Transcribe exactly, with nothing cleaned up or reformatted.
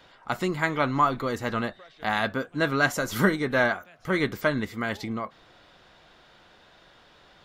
I think Hangland might have got his head on it, uh, but nevertheless, that's very good, uh, pretty good defending if you managed to not